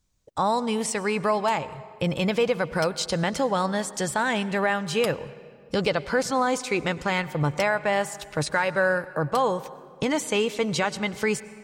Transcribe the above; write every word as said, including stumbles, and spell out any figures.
All new Cerebral Way, an innovative approach to mental wellness designed around you. You'll get a personalized treatment plan from a therapist, prescriber, or both in a safe and judgment-free